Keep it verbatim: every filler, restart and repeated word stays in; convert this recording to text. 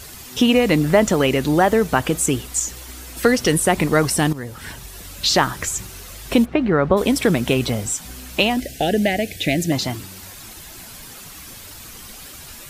Heated and ventilated leather bucket seats. First and second row sunroof. Shocks. Configurable instrument gauges. And automatic transmission.